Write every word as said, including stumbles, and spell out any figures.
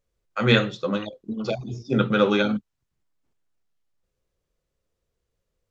A menos, também já assisti na primeira liga.